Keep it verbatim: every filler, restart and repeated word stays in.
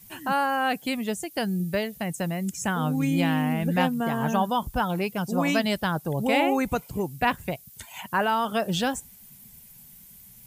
Ah, Kim, je sais que tu as une belle fin de semaine qui s'en oui, vient. Vraiment. Mariage. On va en reparler quand tu oui. vas revenir tantôt, OK? Oui, oui, pas de trouble. Parfait. Alors, Jocelyn.